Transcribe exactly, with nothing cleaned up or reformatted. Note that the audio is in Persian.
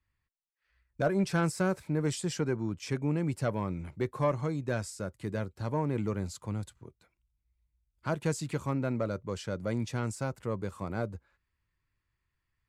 در این چند سطر نوشته شده بود چگونه میتوان به کارهایی دست زد که در توان لورنس کنت بود. هر کسی که خواندن بلد باشد و این چند سطر را بخواند،